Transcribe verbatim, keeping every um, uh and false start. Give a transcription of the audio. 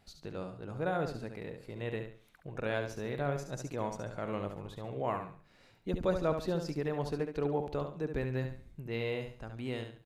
de los, de los graves, o sea que genere un realce de graves, así que vamos a dejarlo en la función warn. Y después la opción si queremos electroopto depende de también